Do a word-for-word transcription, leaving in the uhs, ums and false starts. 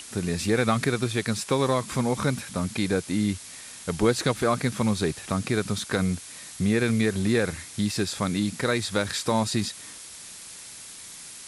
te lees. Here, dankie dat ons weer kan stil raak vanoggend. Dankie dat U 'n boodskap vir elkeen van ons het. Dankie dat ons kan meer en meer leer, Jesus, van U kruiswegstasies.